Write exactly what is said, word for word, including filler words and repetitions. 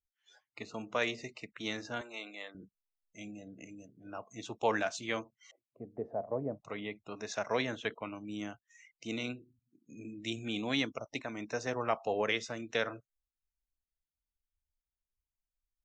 que son países que piensan en el, en el, en el- en la- en su población, que desarrollan proyectos, desarrollan su economía, tienen, mm, disminuyen prácticamente a cero la pobreza interna.